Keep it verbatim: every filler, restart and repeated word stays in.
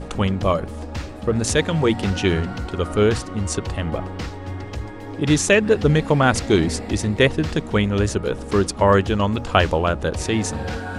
between both, from the second week in June to the first in September. It is said that the Michaelmas goose is indebted to Queen Elizabeth for its origin on the table at that season.